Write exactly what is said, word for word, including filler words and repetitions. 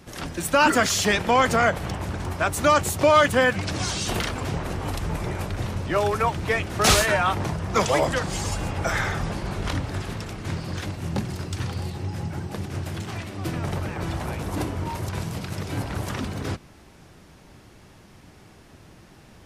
Is that a shit mortar? That's not sporting! You'll not get through here. Oh.